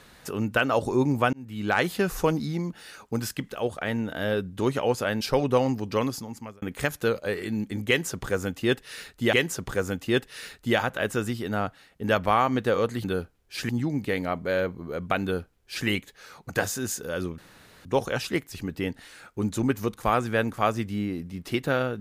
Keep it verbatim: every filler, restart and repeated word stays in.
Und dann auch irgendwann die Leiche von ihm. Und es gibt auch ein, äh, durchaus einen Showdown, wo Jonathan uns mal seine Kräfte äh, in, in Gänze präsentiert, die er Gänze präsentiert, die er hat, als er sich in der, in der Bar mit der örtlichen Jugendgängerbande äh, schlägt. Und das ist, also, doch, er schlägt sich mit denen. Und somit wird quasi, werden quasi die, die Täter,